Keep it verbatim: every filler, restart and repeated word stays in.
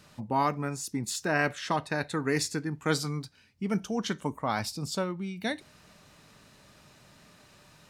bombardments, been stabbed, shot at, arrested, imprisoned, even tortured for Christ. And so we're going to